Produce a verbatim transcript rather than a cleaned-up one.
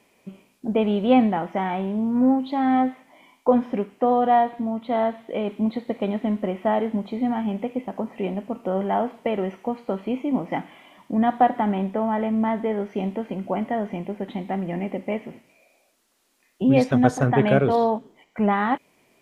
de vivienda, o sea, hay muchas constructoras, muchas, eh, muchos pequeños empresarios, muchísima gente que está construyendo por todos lados, pero es costosísimo, o sea, un apartamento vale más de doscientos cincuenta, doscientos ochenta millones de pesos. Y Uy, es están un bastante caros. apartamento, claro,